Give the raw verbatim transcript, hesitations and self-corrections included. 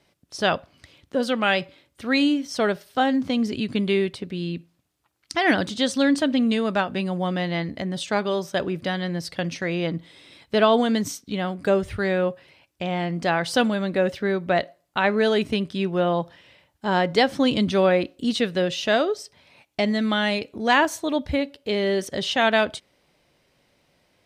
So those are my three sort of fun things that you can do to be, I don't know, to just learn something new about being a woman and, and the struggles that we've done in this country and that all women, you know, go through and uh, some women go through. But I really think you will uh, definitely enjoy each of those shows. And then my last little pick is a shout out to